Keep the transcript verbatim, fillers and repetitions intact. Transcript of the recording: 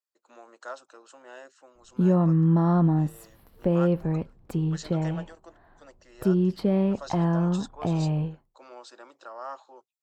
como en mi caso, que uso mi iPhone, uso mi Your iPad, mama's eh, favorite pues siento que hay D J, mayor con conectividad, D J no facilita muchas L A. cosas, como sería mi trabajo,